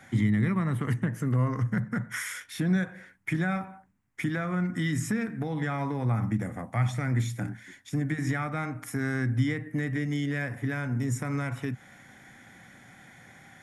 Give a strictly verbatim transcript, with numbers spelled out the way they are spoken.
Yiyeceğine göre bana soracaksın, doğru. Şimdi pilav pilavın iyisi bol yağlı olan bir defa başlangıçta. Şimdi biz yağdan, e, diyet nedeniyle filan insanlar şey